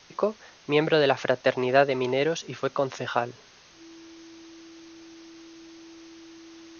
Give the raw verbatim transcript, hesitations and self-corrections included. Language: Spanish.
miembro de la Fraternidad de Mineros y fue concejal.